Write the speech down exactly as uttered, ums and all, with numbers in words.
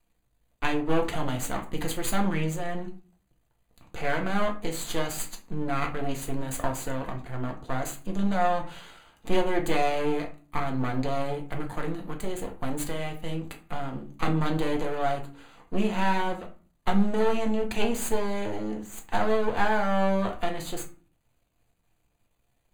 I will kill myself, because for some reason Paramount is just not releasing this also on Paramount Plus, even though the other day on Monday, I'm recording it, what day is it? Wednesday, I think. Um, on Monday, they were like, we have a million new cases, LOL, and it's just,